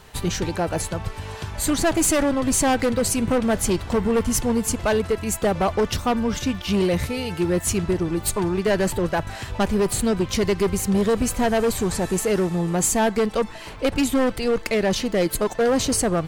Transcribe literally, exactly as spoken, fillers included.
ნიშნული გაგაცნობ. სურსათის ეროვნული სააგენტოს ინფორმაციით, ქობულეთის მუნიციპალიტეტის დაბა ოჩხამურში ჯილეხი, იგივე ციმბირული წყლული დადასტურდა. მათივე ცნობით შედეგების მიღებისთანავე სურსათის ეროვნულმა სააგენტომ ეპიზოოტიურ კერაში დაიწყო ყველა შესაბამისო